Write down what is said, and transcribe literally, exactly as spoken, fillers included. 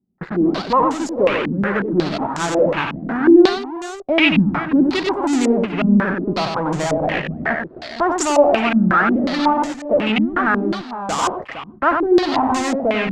What was the story? Never to know how it happened. Anyhow, give us some news when the stuff on there. First of all, I want to remind everyone that we now have stock. That's when the Empire Slayer